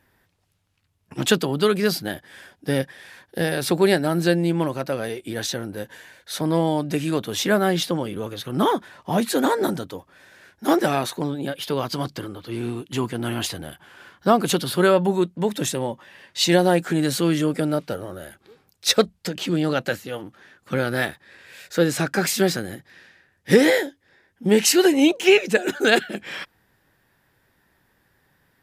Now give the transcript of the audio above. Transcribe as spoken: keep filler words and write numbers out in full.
ちょっと驚きですね。で、えー、そこには何千人もの方がいらっしゃるんで、その出来事を知らない人もいるわけですから、なあいつは何なんだと、なんであそこに人が集まってるんだという状況になりましてね、なんかちょっとそれは僕僕としても知らない国でそういう状況になったのね、ちょっと気分良かったですよこれはね。それで錯覚しましたね。えー、メキシコで人気みたいなね